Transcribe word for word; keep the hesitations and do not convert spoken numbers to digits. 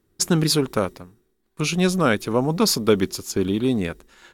результатом. Вы же не знаете, вам удастся добиться цели или нет.